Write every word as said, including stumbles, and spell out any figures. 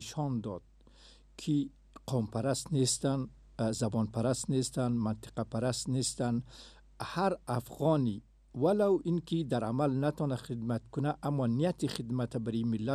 نشان داد که قوم پرست نیستن، زبان پرست نیستن، منطقه پرست نیستن. هر افغانی ولو اینکه در عمل نتونه خدمت کنه اما نیت خدمت برای ملت